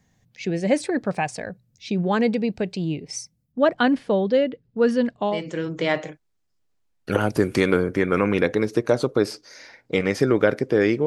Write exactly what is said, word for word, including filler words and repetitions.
She was a history professor. She wanted to be put to use. What unfolded was an all... Dentro de un teatro. Ah, te entiendo, te entiendo. No, mira que en este caso, pues, en ese lugar que te digo,